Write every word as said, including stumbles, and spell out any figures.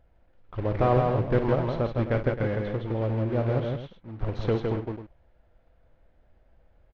Com a tal, el terme s'ha aplicat a creences molt allunyades del seu contingut.